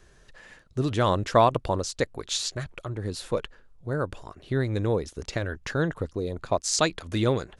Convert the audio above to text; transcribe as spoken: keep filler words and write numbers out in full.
Little John trod upon a stick which snapped under his foot, whereupon, hearing the noise, the tanner turned quickly and caught sight of the yeoman.